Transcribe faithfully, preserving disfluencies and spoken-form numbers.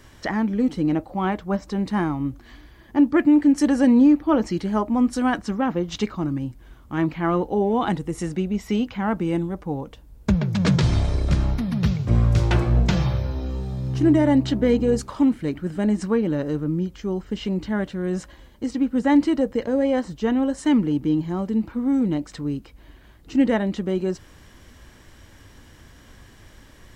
and looting in a quiet western town. And Britain considers a new policy to help Montserrat's ravaged economy. I'm Carol Orr, and this is B B C Caribbean Report. Trinidad and Tobago's conflict with Venezuela over mutual fishing territories is to be presented at the O A S General Assembly being held in Peru next week. Trinidad and Tobago's